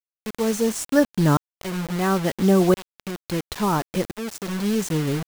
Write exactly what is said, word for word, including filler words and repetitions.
It was a slip knot, and now that no weight kept it taut, it loosened easily.